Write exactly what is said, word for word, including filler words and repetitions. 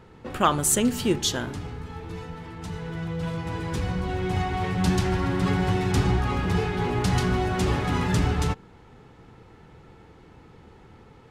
Promising future.